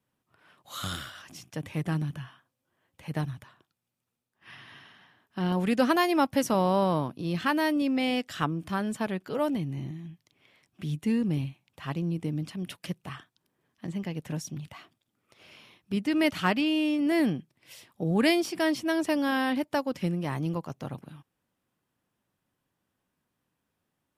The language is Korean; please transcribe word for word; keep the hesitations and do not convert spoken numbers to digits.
와, 진짜 대단하다. 대단하다. 아, 우리도 하나님 앞에서 이 하나님의 감탄사를 끌어내는 믿음의 달인이 되면 참 좋겠다 하는 생각이 들었습니다. 믿음의 달인은 오랜 시간 신앙생활 했다고 되는 게 아닌 것 같더라고요.